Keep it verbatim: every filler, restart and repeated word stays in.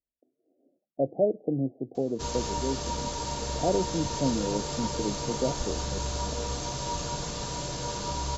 Apart from his support of segregation, Patterson's tenure was considered progressive at the time.